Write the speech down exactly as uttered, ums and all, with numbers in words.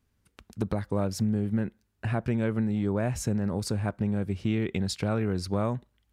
the Black Lives Movement happening over in the U S and then also happening over here in Australia as well.